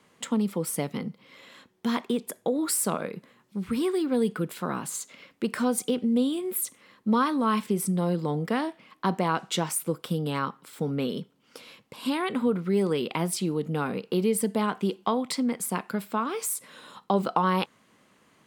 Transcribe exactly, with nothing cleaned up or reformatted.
twenty-four seven. But it's also really, really good for us because it means my life is no longer about just looking out for me. Parenthood really, as you would know, it is about the ultimate sacrifice of I